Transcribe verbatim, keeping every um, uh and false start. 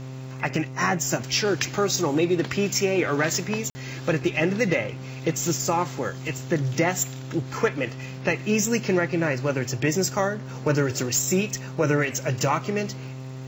I can add stuff, church, personal, maybe the P T A or recipes, but at the end of the day, it's the software, it's the desk equipment that easily can recognize whether it's a business card, whether it's a receipt, whether it's a document.